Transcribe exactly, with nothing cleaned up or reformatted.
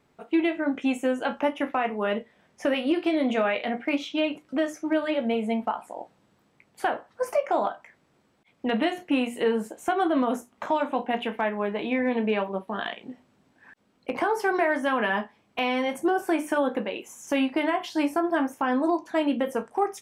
a few different pieces of petrified wood so that you can enjoy and appreciate this really amazing fossil. So let's take a look. Now this piece is some of the most colorful petrified wood that you're going to be able to find. It comes from Arizona and it's mostly silica based, so you can actually sometimes find little tiny bits of quartz